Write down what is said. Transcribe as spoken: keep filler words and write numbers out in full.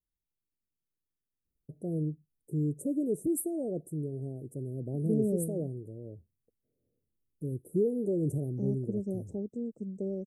약간 그 최근에 실사화 같은 영화 있잖아요. 만화를 네. 실사화한 거. 네, 그런 거는 잘 안 보는 것 같아요. 아, 그러세요. 저도 근데